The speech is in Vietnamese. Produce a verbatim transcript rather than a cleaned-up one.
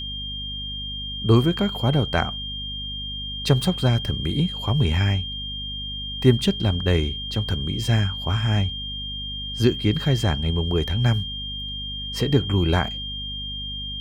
Đối với các khóa đào tạo chăm sóc da thẩm mỹ khóa mười hai, tiêm chất làm đầy trong thẩm mỹ da khóa hai, dự kiến khai giảng ngày mười tháng năm, sẽ được lùi lại